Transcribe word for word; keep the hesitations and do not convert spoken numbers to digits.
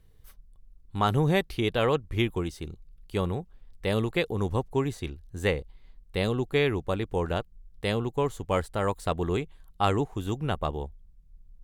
মানুহে থিয়েটাৰত ভিৰ কৰিছিল, কিয়নো তেওঁলোকে অনুভৱ কৰিছিল যে তেওঁলোকে ৰূপালী পৰ্দাত তেওঁলোকৰ ছুপাৰষ্টাৰক চাবলৈ আৰু সুযোগ নাপাব।